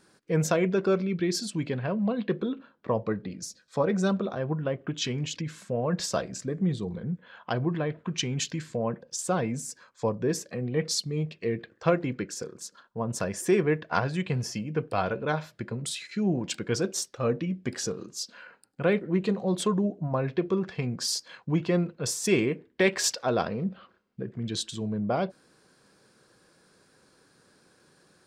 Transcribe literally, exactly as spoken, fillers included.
Inside the curly braces, we can have multiple properties. For example, I would like to change the font size. Let me zoom in. I would like to change the font size for this, and let's make it thirty pixels. Once I save it, as you can see, the paragraph becomes huge because it's thirty pixels. Right? We can also do multiple things. We can uh, say text align. Let me just zoom in back.